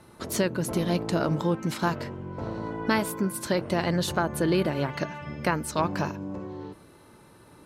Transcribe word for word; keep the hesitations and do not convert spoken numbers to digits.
Zirkusdirektor im roten Frack. Meistens trägt er eine schwarze Lederjacke, ganz rocker.